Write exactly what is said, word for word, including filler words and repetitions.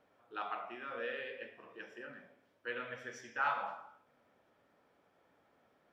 la partida de expropiaciones, pero necesitamos